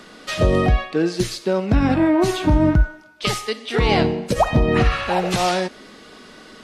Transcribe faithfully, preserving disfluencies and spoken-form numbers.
Does it still matter which one? Just a drip. Am I